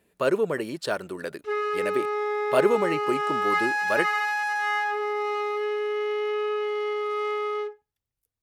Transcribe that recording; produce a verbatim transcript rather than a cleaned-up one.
பருவமழையைச் சார்ந்துள்ளது, எனவே பருவமழை பொய்க்கும் போது வறட்